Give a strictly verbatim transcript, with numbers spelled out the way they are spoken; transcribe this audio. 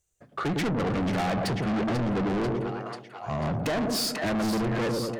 creature building guide to be a little uh, dense and a little bit